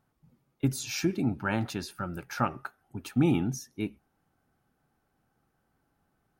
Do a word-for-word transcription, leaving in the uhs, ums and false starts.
It's shooting branches from the trunk, which means it